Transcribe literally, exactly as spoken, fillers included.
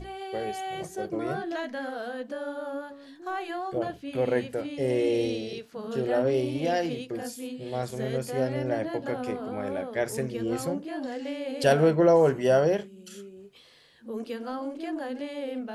Pues no me acuerdo bien. Co- correcto. Eh, yo la veía y pues más o menos iban en la época que como de la cárcel y eso. Ya luego la volví a ver